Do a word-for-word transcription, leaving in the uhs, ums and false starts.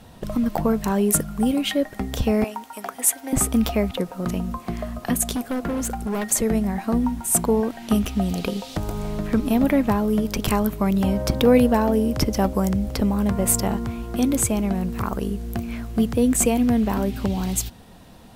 on the core values of leadership, caring, inclusiveness, and character building. Us Key Clubbers love serving our home, school, and community. From Amador Valley to California to Doherty Valley to Dublin to Monte Vista and to San Ramon Valley, we thank San Ramon Valley Kiwanis